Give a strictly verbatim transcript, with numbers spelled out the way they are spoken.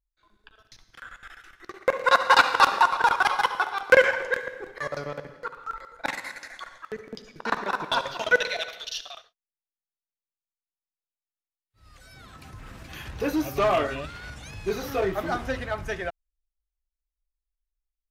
Vai, vai. There's a star. There's a star. I'm, I'm taking it. I'm taking it.